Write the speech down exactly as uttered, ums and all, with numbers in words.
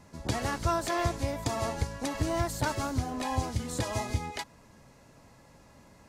Mais la cause était forte, ou bien ça va mon nom, ils sont.